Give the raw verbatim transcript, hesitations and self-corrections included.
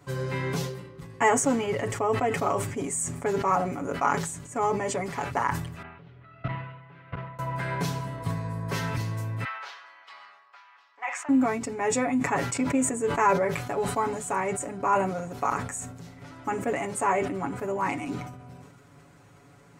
I also need a twelve by twelve piece for the bottom of the box, so I'll measure and cut that. Next, I'm going to measure and cut two pieces of fabric that will form the sides and bottom of the box, one for the inside and one for the lining.